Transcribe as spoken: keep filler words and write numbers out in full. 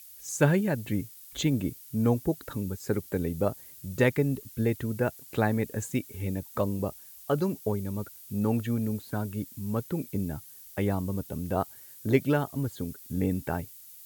ꯁꯍ꯭ꯌꯥꯗ꯭ꯔꯤ ꯆꯤꯡꯒꯤ ꯅꯣꯡꯄꯣꯛ ꯊꯪꯕ ꯁꯔꯨꯛꯇ ꯂꯩꯕ ꯗꯦꯛꯀꯥꯟ ꯄ꯭ꯂꯦꯇꯨꯗ ꯀ꯭ꯂꯥꯏꯃꯦꯠ ꯑꯁꯤ ꯍꯦꯟꯅ ꯀꯪꯕ, ꯑꯗꯨꯝ ꯑꯣꯏꯅꯃꯛ ꯅꯣꯡꯖꯨ ꯅꯨꯡꯁꯥꯒꯤ ꯃꯇꯨꯡ ꯏꯟꯅ ꯑꯌꯥꯝꯕ ꯃꯇꯝꯗ ꯂꯤꯛꯂꯥ ꯑꯃꯁꯨꯡ ꯂꯦꯟ ꯇꯥꯏ꯫